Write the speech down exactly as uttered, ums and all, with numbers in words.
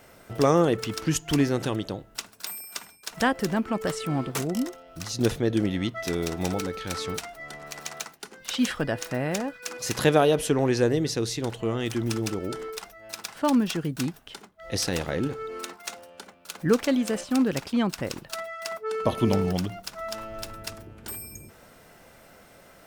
Plein, et puis plus tous les intermittents. Date d'implantation en Drôme. dix-neuf mai deux mille huit, euh, au moment de la création. Chiffre d'affaires. C'est très variable selon les années, mais ça oscille entre un et deux millions d'euros. Forme juridique. S A R L. Localisation de la clientèle. Partout dans le monde.